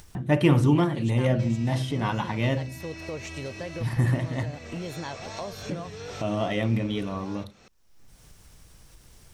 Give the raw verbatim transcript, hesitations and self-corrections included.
فاكر عزومة اللي هي بننشن على حاجات. اه ايام جميلة والله.